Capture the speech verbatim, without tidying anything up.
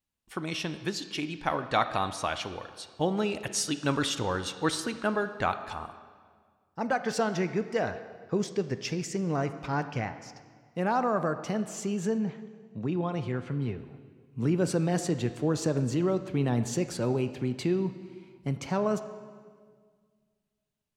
information, visit j d power dot com slash awards. Only at Sleep Number stores or sleep number dot com. I'm Doctor Sanjay Gupta, host of the Chasing Life podcast. In honor of our tenth season, we want to hear from you. Leave us a message at four seven zero, three nine six, zero eight three two and tell us